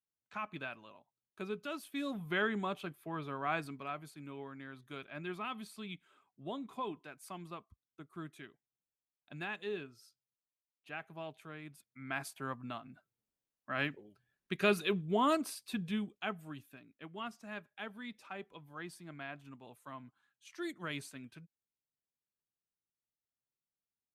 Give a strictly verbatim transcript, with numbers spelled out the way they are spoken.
copy that a little. Because it does feel very much like Forza Horizon, but obviously nowhere near as good. And there's obviously one quote that sums up the Crew two. And that is, Jack of all trades, master of none. Right? Cool. Because it wants to do everything. It wants to have every type of racing imaginable, from street racing to